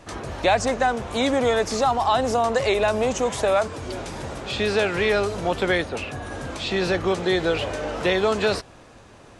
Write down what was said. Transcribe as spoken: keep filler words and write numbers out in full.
Gerçekten iyi bir yönetici ama aynı zamanda eğlenmeyi çok seven. She's a real motivator. She is a good leader. They don't just